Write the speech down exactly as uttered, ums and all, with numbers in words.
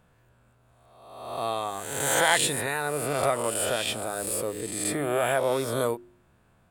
Uh, distractions, man. I was going to talk about distractions on episode fifty-two. I have all these notes.